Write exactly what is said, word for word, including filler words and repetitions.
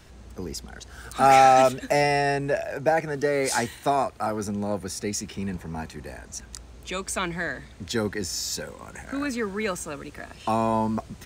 Elise Myers. Um, and back in the day, I thought I was in love with Stacey Keenan from My Two Dads. Joke's on her. Joke is so on her. Who was your real celebrity crush? Um,